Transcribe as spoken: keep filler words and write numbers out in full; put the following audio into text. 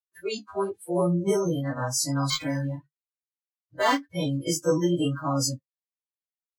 three point four million of us in Australia. Back pain is the leading cause of